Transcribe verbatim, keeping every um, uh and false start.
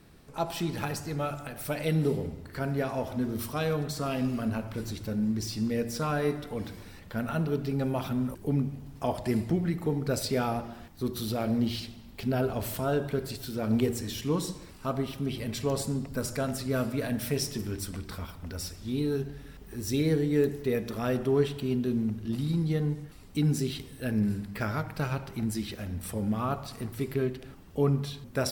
Abschied heißt immer Veränderung. Kann ja auch eine Befreiung sein. Man hat plötzlich dann ein bisschen mehr Zeit und kann andere Dinge machen, um auch dem Publikum das ja sozusagen nicht Knall auf Fall plötzlich zu sagen, jetzt ist Schluss, habe ich mich entschlossen, das ganze Jahr wie ein Festival zu betrachten, dass jede Serie der drei durchgehenden Linien in sich einen Charakter hat, in sich ein Format entwickelt und das